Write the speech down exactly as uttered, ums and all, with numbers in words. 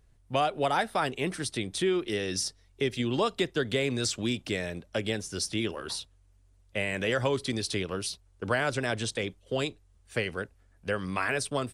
But what I find interesting, too, is if you look at their game this weekend against the Steelers, and they are hosting the Steelers, the Browns are now just a point favorite. They're minus one